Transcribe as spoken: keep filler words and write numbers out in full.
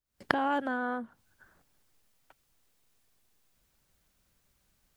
까나.